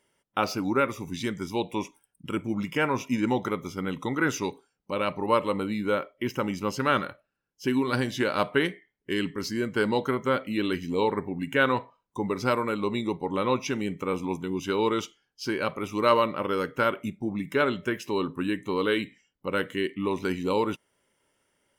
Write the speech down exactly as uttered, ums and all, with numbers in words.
asegurar suficientes votos republicanos y demócratas en el Congreso para aprobar la medida esta misma semana. Según la agencia A P, el presidente demócrata y el legislador republicano conversaron el domingo por la noche mientras los negociadores se apresuraban a redactar y publicar el texto del proyecto de ley para que los legisladores